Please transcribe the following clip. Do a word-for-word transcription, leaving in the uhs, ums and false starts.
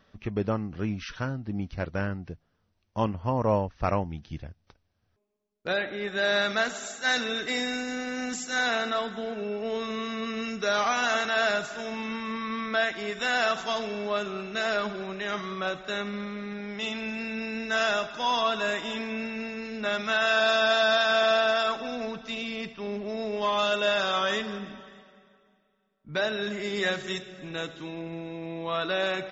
که بدان ریشخند می کردند آنها را فرا می گیرد. فَإِذَا مَسَّ الْإِنسَانَ ضُرٌّ دَعَانَا ثُمَّ إِذَا خَوَّلْنَاهُ نِعْمَةً مِنَّا قَالَ إِنَّمَا أُوتِيتُهُ عَلَى عِلْمٍ بَلْ هِيَ فِتْنَةٌ وَلَكِنَّ